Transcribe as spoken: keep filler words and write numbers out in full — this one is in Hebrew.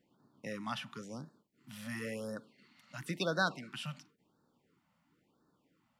משהו כזה, ורציתי לדעת אם פשוט